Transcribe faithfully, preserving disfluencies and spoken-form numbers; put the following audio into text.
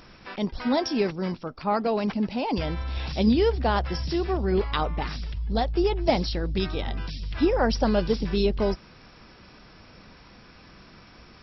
and plenty of room for cargo and companions, and you've got the Subaru Outback. Let the adventure begin. Here are some of this vehicle's